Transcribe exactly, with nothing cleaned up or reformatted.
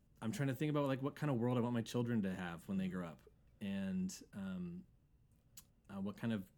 I'm trying to think about like what kind of world I want my children to have when they grow up, and um, uh, what kind of